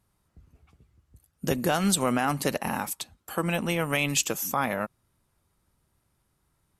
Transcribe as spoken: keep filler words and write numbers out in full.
The guns were mounted aft, permanently arranged to fire